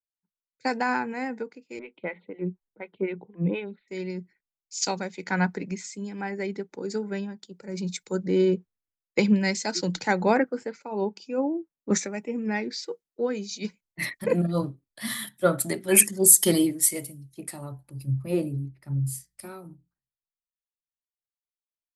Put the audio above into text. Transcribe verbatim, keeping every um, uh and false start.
Pra dar, né, ver o que que ele quer, se ele vai querer comer ou se ele só vai ficar na preguicinha, mas aí depois eu venho aqui pra gente poder terminar esse assunto, que agora que você falou que eu você vai terminar isso hoje. Não. Pronto, depois que você que ele você ficar lá um pouquinho com ele, ele ficar mais calmo